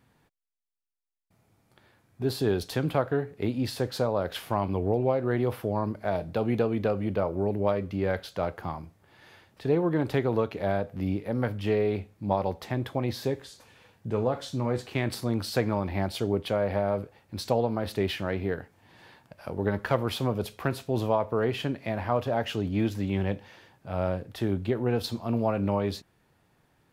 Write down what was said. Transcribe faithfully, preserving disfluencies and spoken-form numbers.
This is Tim Tucker, A E six L X, from the Worldwide Radio Forum at w w w dot worldwide d x dot com. Today we're going to take a look at the M F J Model ten twenty-six Deluxe Noise Cancelling Signal Enhancer, which I have installed on my station right here. Uh, we're going to cover some of its principles of operation and how to actually use the unit uh, to get rid of some unwanted noise.